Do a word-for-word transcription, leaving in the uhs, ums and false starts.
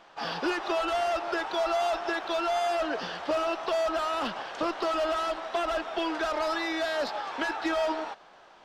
de Colón, de Colón, de Colón, frotó la, frotó la lámpara el Pulga Rodríguez, metió un